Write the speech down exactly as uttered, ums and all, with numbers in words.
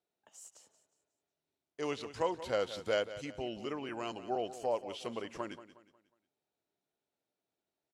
It was a protest that people literally around the world thought was somebody trying to